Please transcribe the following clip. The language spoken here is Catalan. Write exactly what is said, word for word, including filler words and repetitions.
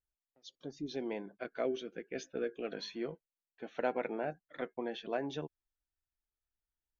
És precisament a causa d'aquesta declaració que fra Bernat reconeix l'àngel com a sant.